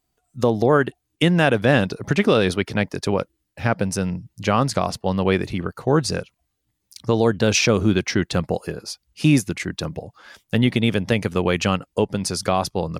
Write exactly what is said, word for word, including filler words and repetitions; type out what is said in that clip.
the Lord in that event, particularly as we connect it to what happens in John's gospel and the way that he records it, the Lord does show who the true temple is. He's the true temple. And you can even think of the way John opens his gospel in the